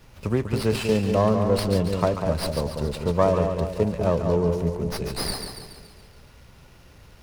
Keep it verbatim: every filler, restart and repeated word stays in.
Three position non-resonant high-pass filters provided to thin out lower frequencies.